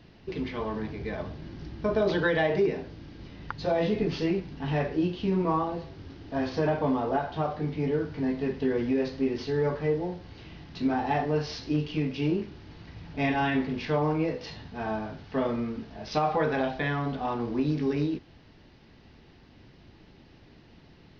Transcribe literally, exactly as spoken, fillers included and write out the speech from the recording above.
controller make it go. I thought that was a great idea. So as you can see, I have E Q mod uh, set up on my laptop computer, connected through a U S B to serial cable to my Atlas E Q G, and I am controlling it uh, from software that I found on Weedly.